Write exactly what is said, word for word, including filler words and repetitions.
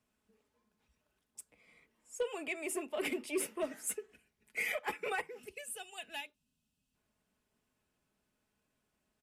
Someone give me some fucking cheese puffs. I might be somewhat like